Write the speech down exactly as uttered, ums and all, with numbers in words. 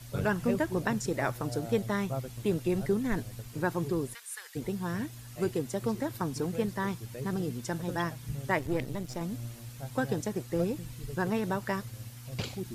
đoàn công tác của Ban Chỉ đạo phòng chống thiên tai, tìm kiếm cứu nạn và phòng thủ dân sự tỉnh Thanh Hóa vừa kiểm tra công tác phòng chống thiên tai năm hai nghìn không trăm hai mươi ba tại huyện Lang Chánh. Qua kiểm tra thực tế và nghe báo cáo